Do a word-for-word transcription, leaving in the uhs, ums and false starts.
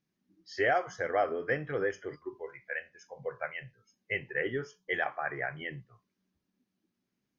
Se ha observado dentro de estos grupos diferentes comportamientos, entre ellos el apareamiento.